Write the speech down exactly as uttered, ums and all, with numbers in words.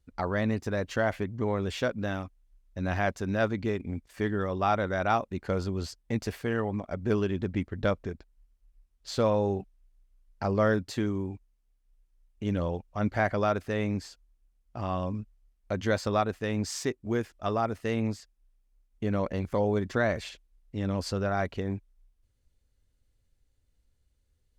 I ran into that traffic during the shutdown, and I had to navigate and figure a lot of that out because it was interfering with my ability to be productive. So I learned to, you know, unpack a lot of things, um, address a lot of things, sit with a lot of things, you know, and throw away the trash, you know, so that I can